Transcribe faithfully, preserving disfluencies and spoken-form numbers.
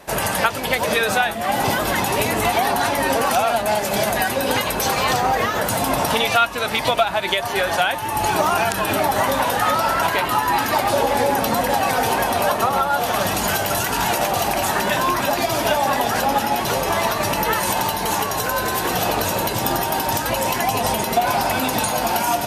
How come you can't get to the other side? Can you talk to the people about how to get to the other side? Okay.